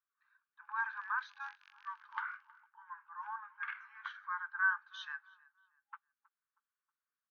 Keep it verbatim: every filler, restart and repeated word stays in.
De boargemaster ropt op om in brânende kies foar it raam te setten.